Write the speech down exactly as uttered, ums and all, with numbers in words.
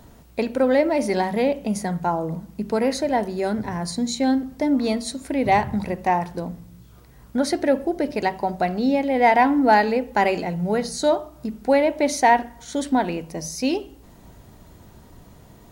El problema es de la red en São Paulo y por eso el avión a Asunción también sufrirá un retardo. No se preocupe que la compañía le dará un vale para el almuerzo y puede pesar sus maletas, ¿sí?